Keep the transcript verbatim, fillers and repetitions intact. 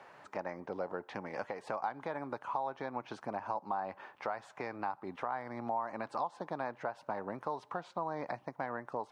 getting delivered to me. Okay, so I'm getting the collagen, which is going to help my dry skin not be dry anymore, and it's also going to address my wrinkles. Personally, I think my wrinkles